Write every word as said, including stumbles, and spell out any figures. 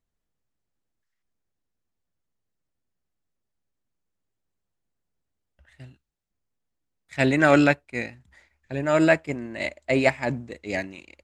خل... خليني اقول لك خليني اقول لك ان اي حد يعني